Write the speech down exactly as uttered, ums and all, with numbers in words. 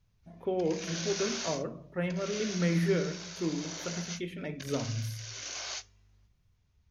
Core importance are primarily measured through certification exams.